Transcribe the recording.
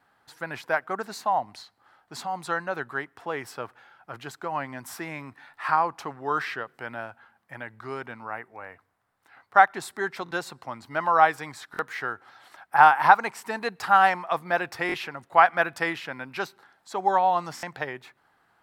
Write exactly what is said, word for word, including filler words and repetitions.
finish that, go to the Psalms. The Psalms are another great place of, of just going and seeing how to worship in a, in a good and right way. Practice spiritual disciplines, memorizing Scripture. Uh, have an extended time of meditation, of quiet meditation, and just so we're all on the same page,